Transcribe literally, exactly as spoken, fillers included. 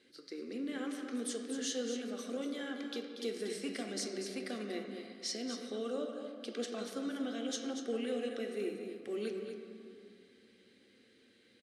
Το team είναι άνθρωποι με τους οποίους δούλευα χρόνια και, και δεθήκαμε, συνδεθήκαμε σε ένα χώρο και προσπαθούμε να μεγαλώσουμε ένα πολύ ωραίο παιδί. Πολύ